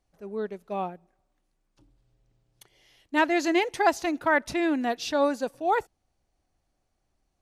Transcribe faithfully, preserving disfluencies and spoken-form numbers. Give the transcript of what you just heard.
the Word of God. Now there's an interesting cartoon that shows a fourth